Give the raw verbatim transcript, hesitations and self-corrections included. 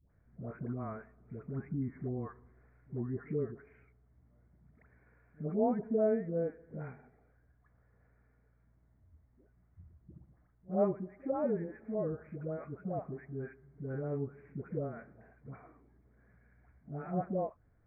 like an eye, just like you for, for your service. I want to say that uh, I was excited at first about the topic that, that I was assigned. I, I thought,